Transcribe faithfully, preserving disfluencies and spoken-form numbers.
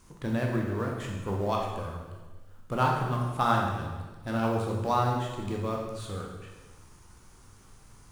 looked in every direction for Washburn, but I could not find him, and I was obliged to give up the search.